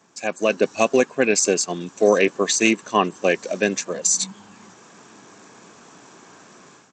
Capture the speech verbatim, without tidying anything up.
have led to public criticism for a perceived conflict of interest.